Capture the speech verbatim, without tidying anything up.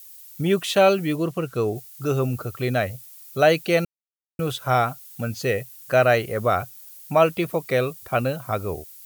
म्यूकसाल बिगुरफोरखौ गोहोम खोख्लैनाय लाइकेन प्लानट्सहा मोनसे गाराय एबा माल्टीफकेल थानो हागौ।